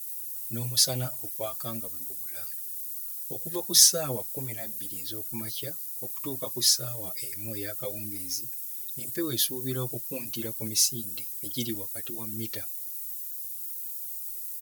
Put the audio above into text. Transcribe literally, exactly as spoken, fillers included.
n'omusana okwaka nga bwe gubula. Okuva ku ssaawa kkumi na bbiri ez'okumakya okutuuka ku ssaawa emu ey'akawungeezi, empewo esuubira okukuntira ku misinde egiri wakati wa mita